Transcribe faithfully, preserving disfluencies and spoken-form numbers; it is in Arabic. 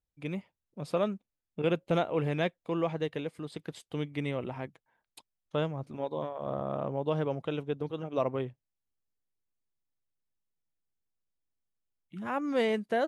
جنيه مثلا. غير التنقل هناك كل واحد هيكلف له سكة ستمية جنيه ولا حاجة. فاهم؟ هت- الموضوع آه، الموضوع هيبقى مكلف جدا، ممكن نروح بالعربية. يا عم انت